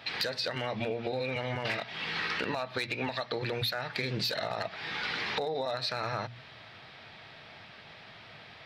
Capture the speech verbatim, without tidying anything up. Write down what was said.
At sa mga bumubuo ng mga, mga pwedeng makatulong sa akin sa O W A, sa